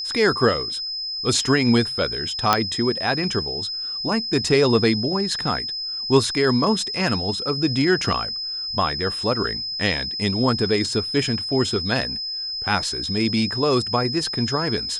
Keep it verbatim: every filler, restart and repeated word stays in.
Scarecrows, a string with feathers tied to it at intervals, like the tail of a boy's kite, will scare most animals of the deer tribe by their fluttering, and, in want of a sufficient force of men, passes may be closed by this contrivance.